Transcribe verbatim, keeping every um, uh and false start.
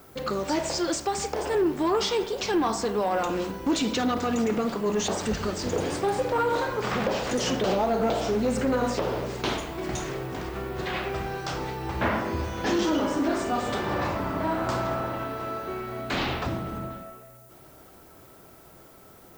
Բայց սպասի տեսնեմ որոշենք ինչ եմ ասելու Արամին։ Ոչինչ, ճանապարհին մի բան կորոշես ֆիրկացի։ Սպասի բարոյական։ Դե շուտ է, արագացրու, ես գնացի։